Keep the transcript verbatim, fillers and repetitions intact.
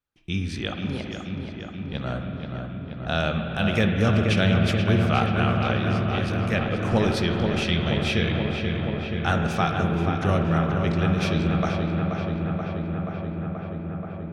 easier, yes. easier, easier, you know, you know, you know. Um, and again, the other change with that nowadays is again the quality of the machine-made shoe, and the fact that we're driving around with big linear shoes in the back.